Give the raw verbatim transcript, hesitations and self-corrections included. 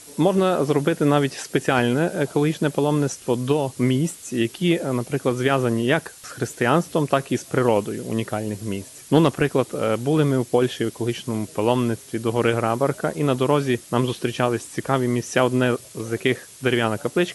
Можна зробити навіть спеціальне екологічне паломництво до місць, які, наприклад, зв'язані як з християнством, так і з природою, унікальних місць. Ну, наприклад, були ми у Польщі в екологічному паломництві до гори Грабарка, і на дорозі нам зустрічались цікаві місця, одне з яких дерев'яна капличка,